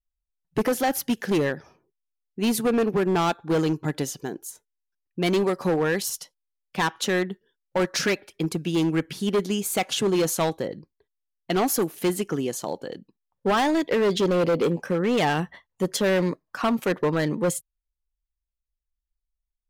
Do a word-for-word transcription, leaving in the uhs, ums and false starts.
Because let's be clear, these women were not willing participants. Many were coerced, captured, or tricked into being repeatedly sexually assaulted, and also physically assaulted. While it originated in Korea, the term comfort woman was